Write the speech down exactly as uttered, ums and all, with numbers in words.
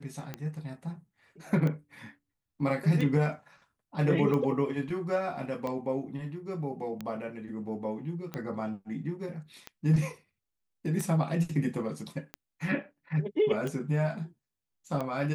bisa aja ternyata. Mereka juga ada bodoh-bodohnya juga, ada bau-baunya juga, bau-bau badannya juga bau-bau juga, kagak mandi juga. Jadi jadi sama aja gitu maksudnya. Maksudnya sama aja